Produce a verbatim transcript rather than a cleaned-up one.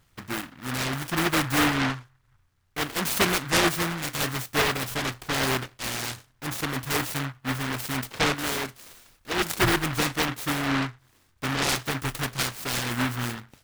You know, you can either do an instrument version, which I just did, I sort of played uh, instrumentation using the Scenes Chord, or you can even jump into the more authentic hip-hop style using